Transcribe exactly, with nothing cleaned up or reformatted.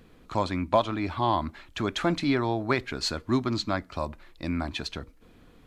causing bodily harm to a twenty-year-old waitress at Rubens nightclub in Manchester.